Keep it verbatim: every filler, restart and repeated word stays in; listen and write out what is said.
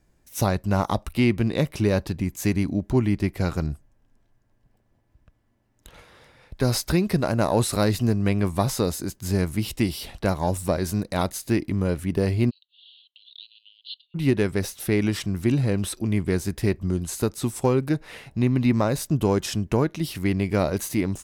zeitnah abgeben, erklärte die C D U-Politikerin. Das Trinken einer ausreichenden Menge Wassers ist sehr wichtig. Darauf weisen Ärzte immer wieder hin. Die Studie der Westfälischen Wilhelms-Universität Münster zufolge nehmen die meisten Deutschen deutlich weniger als die empfohlene